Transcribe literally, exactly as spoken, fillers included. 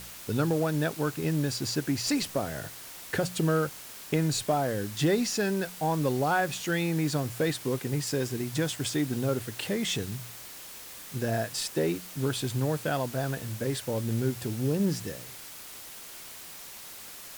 the number one network in Mississippi, C Spire, customer inspired. Jason on the live stream, he's on Facebook, and he says that he just received a notification that State versus North Alabama in baseball have been moved to Wednesday.